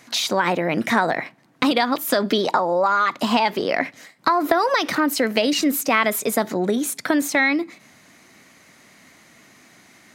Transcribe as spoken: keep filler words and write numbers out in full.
much lighter in color. I'd also be a lot heavier. Although my conservation status is of least concern,